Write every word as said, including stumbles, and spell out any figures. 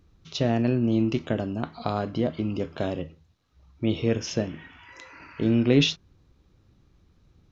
Channel നീന്തിക്കടന്ന ആദ്യ ഇന്ത്യക്കാരൻ Mihir Sen. English